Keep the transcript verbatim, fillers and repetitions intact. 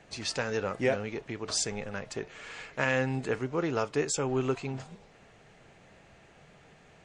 You stand it up, yep. you know, you get people to sing it and act it, and everybody loved it. So we're looking